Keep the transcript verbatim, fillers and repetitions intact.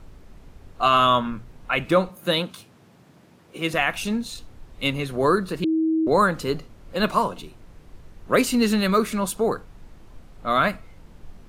Um, I don't think his actions and his words that he warranted an apology. Racing is an emotional sport. All right?